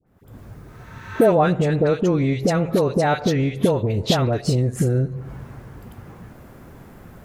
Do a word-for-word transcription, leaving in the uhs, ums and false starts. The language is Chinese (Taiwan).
这完全得助于将作家置于作品上的心思。